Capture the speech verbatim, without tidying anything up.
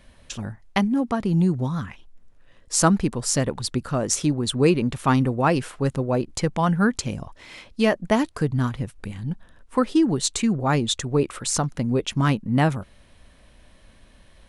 and nobody knew why. Some people said it was because he was waiting to find a wife with a white tip on her tail, yet that could not have been, for he was too wise to wait for something which might never